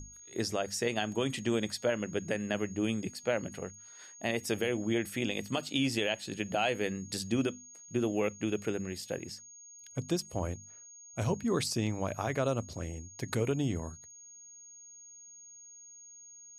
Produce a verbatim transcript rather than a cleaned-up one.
is like saying, I'm going to do an experiment, but then never doing the experiment. Or, and it's a very weird feeling. It's much easier actually to dive in, just do the, do the work, do the preliminary studies. At this point, I hope you are seeing why I got on a plane to go to New York,